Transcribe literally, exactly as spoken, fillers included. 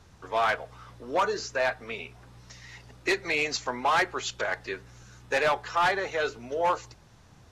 revival. What does that mean? It means, from my perspective, that Al-Qaeda has morphed